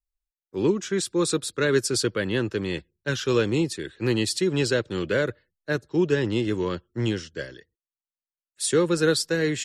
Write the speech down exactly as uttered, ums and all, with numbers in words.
Лучший способ справиться с оппонентами — ошеломить их, нанести внезапный удар, откуда они его не ждали. Все возрастающее